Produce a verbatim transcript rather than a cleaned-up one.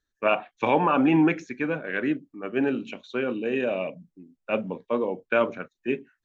فهم عاملين ميكس كده غريب ما بين الشخصيه اللي هي بتاعت بلطجه وبتاع مش عارف ايه،